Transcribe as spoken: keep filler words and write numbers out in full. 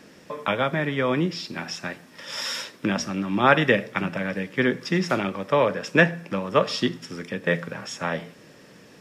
崇めるようにしなさい。皆さんの周りであなたができる小さなことをですね、どうぞし続けてください。